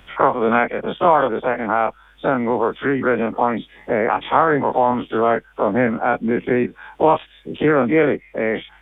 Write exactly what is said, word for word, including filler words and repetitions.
scruff of the neck at the start of the second half, sending over three brilliant points. Uh, a towering performance tonight from him at midfield. But Kieran Daly, uh,